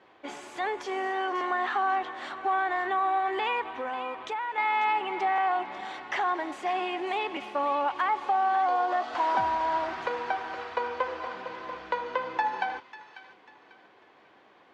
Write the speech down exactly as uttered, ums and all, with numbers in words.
Listen to my heart, one and only broken angel. Come and save me before I fall apart.